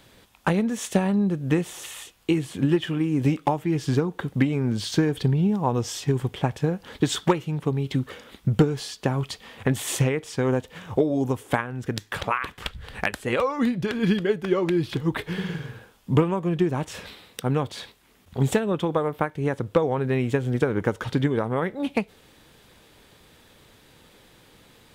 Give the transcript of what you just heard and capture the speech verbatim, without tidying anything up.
I understand that this is literally the obvious joke being served to me on a silver platter, just waiting for me to burst out and say it so that all the fans can clap and say, oh, he did it, he made the obvious joke. But I'm not going to do that. I'm not. Instead I'm going to talk about the fact that he has a bow on it and he doesn't, he doesn't because it's got to do with it. I'm like,